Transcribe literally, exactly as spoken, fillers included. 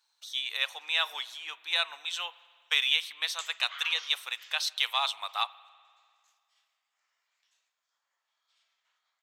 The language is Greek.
Έχω μια αγωγή η οποία νομίζω περιέχει μέσα δεκατρία διαφορετικά σκευάσματα.